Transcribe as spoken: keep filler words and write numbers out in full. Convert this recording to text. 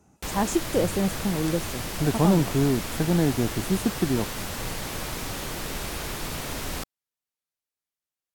자식도 에스엔에스 통해 올렸어요. 근데 사과를. 저는 그 최근에 이제 그 씨씨티비가